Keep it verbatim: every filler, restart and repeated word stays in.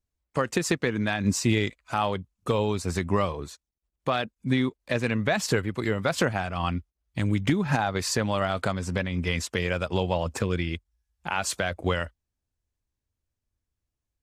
participate in that and see how it goes as it grows. But the, as an investor, if you put your investor hat on, and we do have a similar outcome as the betting against beta, that low volatility aspect where